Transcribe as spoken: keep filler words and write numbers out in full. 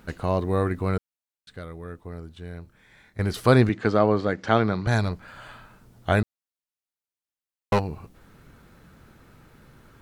I called, we're already going to, just got to work, going to the gym. And it's funny because I was like telling them, man, I'm, I know